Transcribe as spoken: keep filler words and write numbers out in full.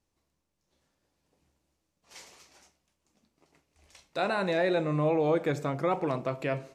Tänään ja eilen on ollut oikeastaan krapulan takia